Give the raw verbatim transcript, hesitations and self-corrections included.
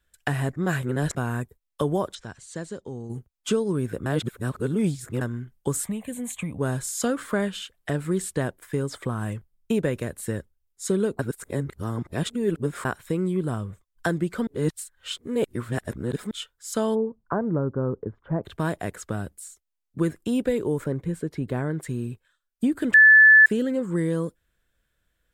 a head magnet bag, a watch that says it all, jewelry that measures the or sneakers and streetwear so fresh every step feels fly. eBay gets it. So look at the skin with that thing you love and become its soul and logo is checked by experts. With eBay Authenticity Guarantee, you can feeling of real